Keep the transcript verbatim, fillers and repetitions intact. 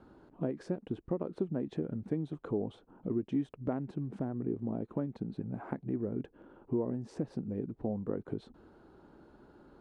I accept as products of nature and things of course a reduced bantam family of my acquaintance in the Hackney Road who are incessantly at the pawnbroker's.